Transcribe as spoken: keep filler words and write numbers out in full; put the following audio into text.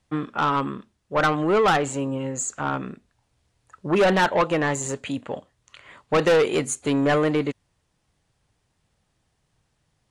um, what I'm realizing is um, we are not organized as a people. Whether it's the melanated